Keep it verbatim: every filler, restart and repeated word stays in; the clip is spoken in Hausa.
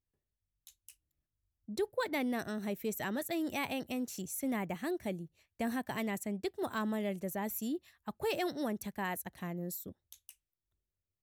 Duk waɗannan an haife su a matsayin ‘ya'yan ‘yanci, suna da hankali, don haka ana son duk mu'amalar da za su yi akwai ‘yan uwantaka a tsakaninsu.